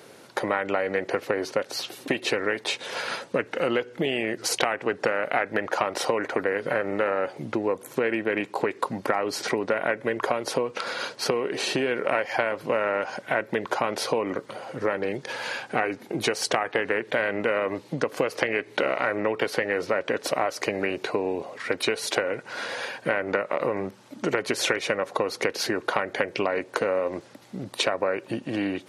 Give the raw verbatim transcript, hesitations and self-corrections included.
command line interface that's feature rich. But uh, let me start with the admin console today and uh, do a very, very quick browse through the admin console. So here I have uh, admin console running. I just started it, and um, the first thing it, uh, I'm noticing is that it's asking me to register. And uh, um, the registration, of course, gets you content like um, Java E E